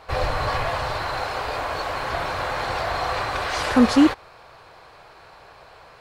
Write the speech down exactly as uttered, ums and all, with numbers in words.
Complete